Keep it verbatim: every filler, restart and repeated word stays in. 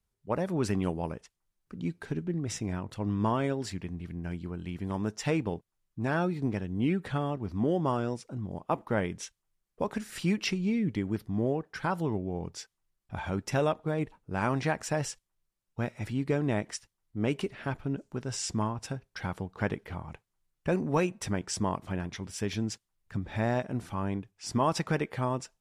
whatever was in your wallet. But you could have been missing out on miles you didn't even know you were leaving on the table. Now you can get a new card with more miles and more upgrades. What could future you do with more travel rewards? A hotel upgrade, lounge access? Wherever you go next, make it happen with a smarter travel credit card. Don't wait to make smart financial decisions. Compare and find smarter credit cards